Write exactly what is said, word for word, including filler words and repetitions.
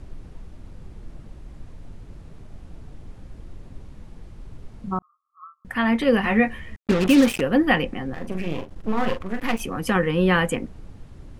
看来这个还是有一定的学问在里面的，就是猫也不是太喜欢像人一样的检查。